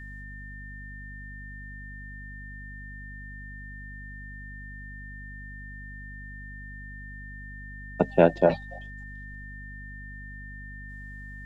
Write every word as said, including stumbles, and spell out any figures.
अच्छा अच्छा।